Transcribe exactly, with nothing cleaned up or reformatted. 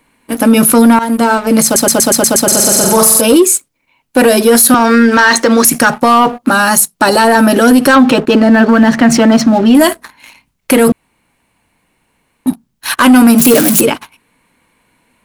También fue una banda venezolana, Voz seis, pero ellos son más de música pop, más balada melódica, aunque tienen algunas canciones movidas. Creo. Ah, no, mentira, mentira.